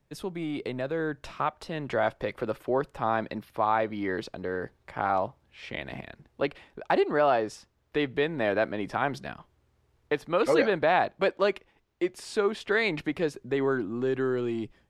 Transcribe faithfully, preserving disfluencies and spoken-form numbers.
This will be another top ten draft pick for the fourth time in five years under Kyle Shanahan. Like, I didn't realize they've been there that many times now. It's mostly oh, yeah. been bad, but like, it's so strange because they were literally